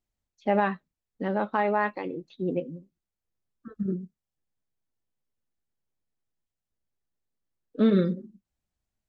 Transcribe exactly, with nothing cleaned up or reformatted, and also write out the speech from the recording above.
ใช่ป่ะแล้วก็ค่อยว่ากันอีกทีหนึ่งอืมอืม